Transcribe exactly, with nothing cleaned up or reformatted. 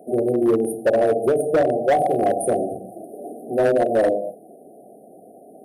in Indians, but I had just done a Western accent right on the